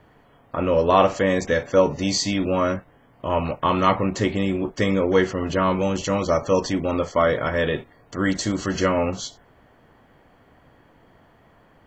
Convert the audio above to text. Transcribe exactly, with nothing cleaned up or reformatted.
I know a lot of fans that felt D C won. Um, I'm not going to take anything away from Jon Bones Jones. I felt he won the fight. I had it three two for Jones.